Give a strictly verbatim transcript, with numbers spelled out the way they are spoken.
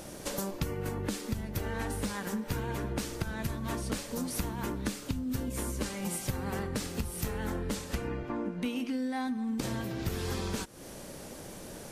Biglang